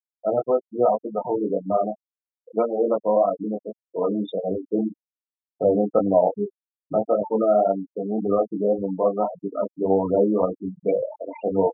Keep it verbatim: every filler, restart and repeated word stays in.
أنا قلت يا عطيب حولي جمعنا زي ما بقول لك هو قاعدين كويس شغالين فيلم شغالين في المواضيع مثلا أخونا المسلمين دلوقتي جاي من بره هجيب أكل وهو جاي وهجيب حاجة حلوة